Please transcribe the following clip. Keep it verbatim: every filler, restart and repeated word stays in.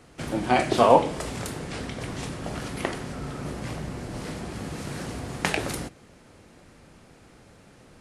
Mình hạ số.